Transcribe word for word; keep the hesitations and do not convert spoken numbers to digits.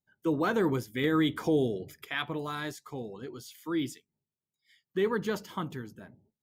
The weather was very cold, capitalized cold. It was freezing. They were just hunters then.